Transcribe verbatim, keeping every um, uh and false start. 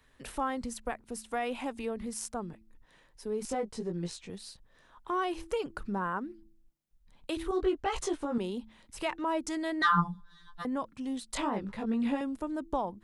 and find his breakfast very heavy on his stomach. So he said to the mistress, "I think, ma'am, it will be better for me to get my dinner now and not lose time coming home from the bog."